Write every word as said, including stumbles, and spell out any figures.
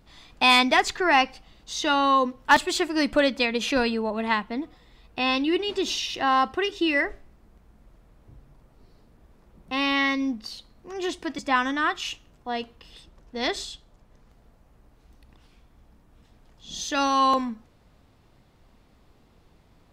And that's correct. So I specifically put it there to show you what would happen. And you would need to sh uh, put it here. And just put this down a notch, like this. So